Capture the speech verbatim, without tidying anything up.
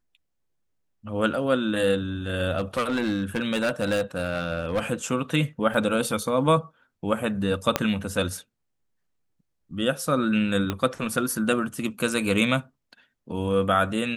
هو الأول ال- أبطال الفيلم ده ثلاثة. واحد شرطي، واحد رئيس عصابة، وواحد قاتل متسلسل. بيحصل إن القاتل المتسلسل ده بيرتكب كذا جريمة، وبعدين